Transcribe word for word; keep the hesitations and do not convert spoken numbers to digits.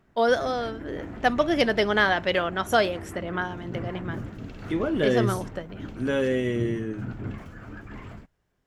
O, o- tampoco es que no tengo nada, pero no soy extremadamente carismática. Igual la Eso de, me gustaría. la de